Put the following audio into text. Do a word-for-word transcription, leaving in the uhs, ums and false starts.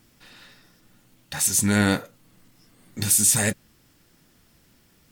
Das ist eine, das ist halt